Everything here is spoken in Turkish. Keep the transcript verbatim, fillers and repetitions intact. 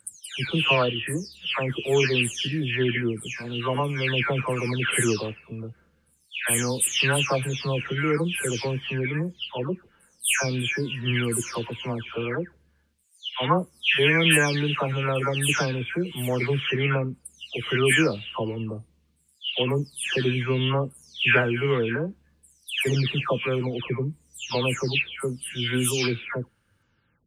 bütün tarihi sanki oradaymış gibi izleyebiliyordu. Yani zaman ve mekan kavramını kırıyordu aslında. Yani o sinyal sahnesini hatırlıyorum. Telefon sinyalini alıp kendisi dinliyordu kafasını açtırarak. Ama benim en beğendiğim sahnelerden bir tanesi Morgan Freeman oturuyordu ya salonda. Onun televizyonuna geldi böyle. Benim bütün kitaplarımı okudum. Bana çabuk yüzde yüze ulaşacak